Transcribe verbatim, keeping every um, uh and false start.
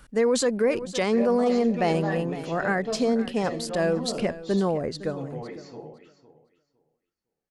There was a great jangling and banging, for our tin camp stoves kept the noise going.